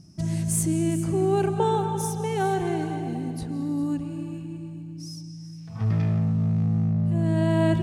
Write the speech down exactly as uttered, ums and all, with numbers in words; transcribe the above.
Sikur mons miare